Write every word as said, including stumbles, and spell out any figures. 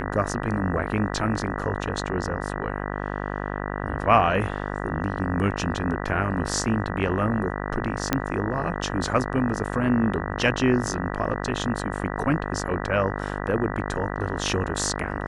gossiping and wagging tongues in Colchester as elsewhere. And if I, the leading merchant in the town, was seen to be alone with pretty Cynthia Lodge, whose husband was a friend of judges and politicians who frequent his hotel, there would be talk little short of scandal.